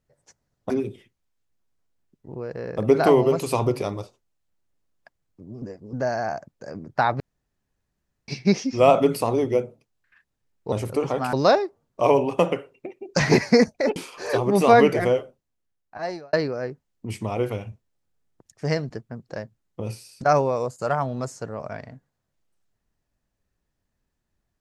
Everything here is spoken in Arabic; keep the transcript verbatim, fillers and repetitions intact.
مين؟ ولا بنته بنته ممثل. صاحبتي عامة. ده تعبير. لا بنته صاحبتي بجد. انا شفت له حاجات اسمع كتير. والله. اه والله. صاحبتي صاحبتي مفاجأة. فاهم. ايوه ايوه ايوه. مش معرفة يعني. فهمت فهمت ايوه. بس. لا هو هو الصراحة ممثل رائع يعني.